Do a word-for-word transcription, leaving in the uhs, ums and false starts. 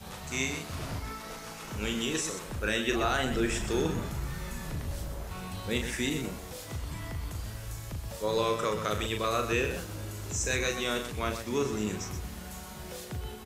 que no início, ó, prende lá em dois turnos, bem firme, coloca o cabinho de baladeira e segue adiante com as duas linhas.